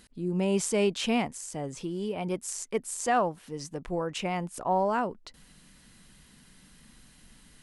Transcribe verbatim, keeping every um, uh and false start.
You may say chance, says he, and it's itself is the poor chance all out.